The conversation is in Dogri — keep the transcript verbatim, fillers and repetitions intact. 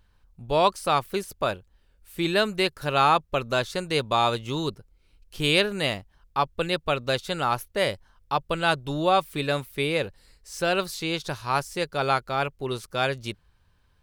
बॉक्स ऑफिस पर फिल्म दे खराब प्रदर्शन दे बावजूद, खेर नै अपने प्रदर्शन आस्तै अपना दूआ फिल्मफेयर सर्वश्रेष्ठ हास्य कलाकार पुरस्कार जित्तेआ।